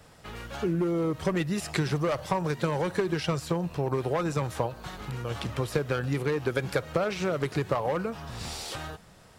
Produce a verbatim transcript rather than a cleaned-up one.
Le premier disque que je veux apprendre est un recueil de chansons pour le droit des enfants. Donc, il possède un livret de vingt-quatre pages avec les paroles.